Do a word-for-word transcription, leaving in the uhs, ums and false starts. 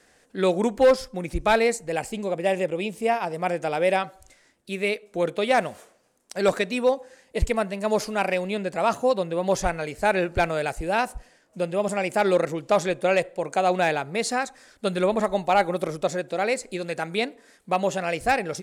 los grupos municipales de las cinco capitales de provincia, además de Talavera y de Puerto Llano. El objetivo es que mantengamos una reunión de trabajo donde vamos a analizar el plano de la ciudad, donde vamos a analizar los resultados electorales por cada una de las mesas, donde lo vamos a comparar con otros resultados electorales y donde también vamos a analizar en los